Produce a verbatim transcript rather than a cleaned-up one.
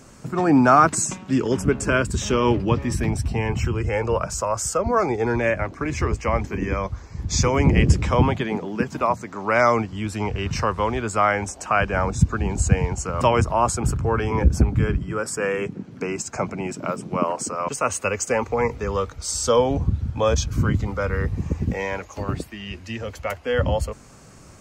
Definitely not the ultimate test to show what these things can truly handle. I saw somewhere on the internet, and I'm pretty sure it was John's video, showing a Tacoma getting lifted off the ground using a Charvonia Designs tie down, which is pretty insane. So it's always awesome supporting some good U S A based companies as well. So just aesthetic standpoint, they look so much freaking better. And of course the D hooks back there also